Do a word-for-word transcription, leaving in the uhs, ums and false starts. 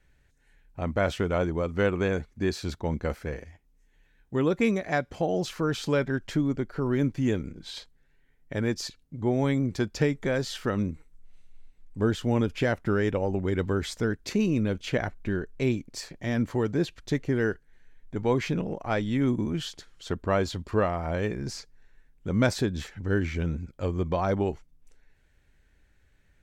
I'm Pastor Daddy Valverde. This is Con Café. We're looking at Paul's first letter to the Corinthians, and it's going to take us from verse one of chapter eight all the way to verse thirteen of chapter eight. And for this particular devotional, I used, surprise, surprise, the Message version of the Bible.